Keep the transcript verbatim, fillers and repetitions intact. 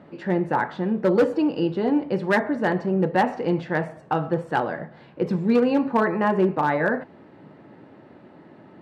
transaction, the listing agent is representing the best interests of the seller. It's really important as a buyer